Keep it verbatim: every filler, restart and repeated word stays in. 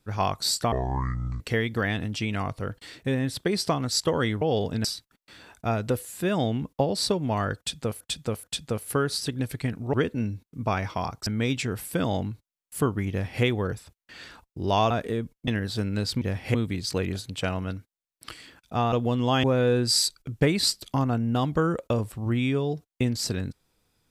Hawks, starring Cary Grant and Jean Arthur, and it's based on a story role in uh, the film. Also marked the the the first significant role written by Hawks, a major film for Rita Hayworth. A lot of winners in this movies, ladies and gentlemen. Uh, one line was based on a number of real incidents